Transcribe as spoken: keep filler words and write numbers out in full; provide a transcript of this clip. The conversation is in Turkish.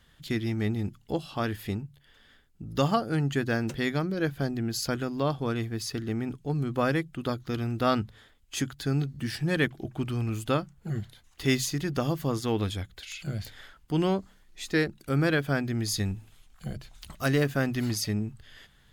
kerimenin o harfin daha önceden Peygamber Efendimiz sallallahu aleyhi ve sellemin o mübarek dudaklarından çıktığını düşünerek okuduğunuzda evet. tesiri daha fazla olacaktır. Evet. Bunu işte Ömer Efendimizin, evet. Ali Efendimizin,